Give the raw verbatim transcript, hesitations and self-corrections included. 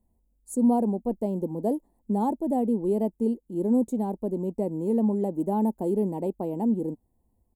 சுமார் முப்பத்தைந்து முதல் நாற்பது அடி உயரத்தில் இருநூற்றி நாற்பது மீட்டர் நீளமுள்ள விதான கயிறு நடைப்பயணம் இருந்தது.